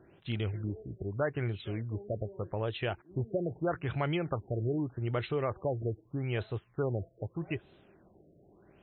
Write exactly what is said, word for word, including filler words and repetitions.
в стиле убийцы предательницу и гестаповца палача. Из самых ярких моментов формируется небольшой рассказ для чтения со сцены. По сути,